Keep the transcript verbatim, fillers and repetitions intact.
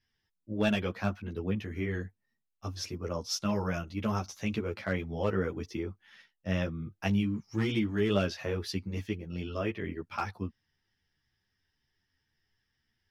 when I go camping in the winter here, obviously with all the snow around, you don't have to think about carrying water out with you. Um, and you really realize how significantly lighter your pack will